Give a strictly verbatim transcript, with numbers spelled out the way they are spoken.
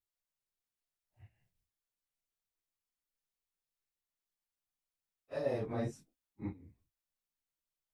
É, mas. hum,